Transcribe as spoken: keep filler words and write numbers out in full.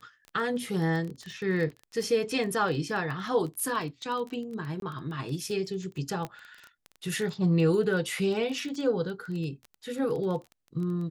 安全，就是这些建造一下，然后再招兵买马，买一些就是比较就是很牛的，全世界我都可以，就是我嗯